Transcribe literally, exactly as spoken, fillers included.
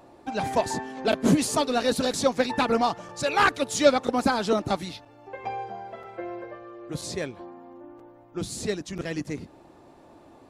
de la force, la puissance de la résurrection véritablement. C'est là que Dieu va commencer à agir dans ta vie. Le ciel, le ciel est une réalité.